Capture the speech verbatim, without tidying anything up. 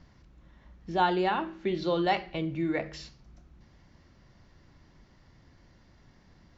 Zalia Frisolac and Durex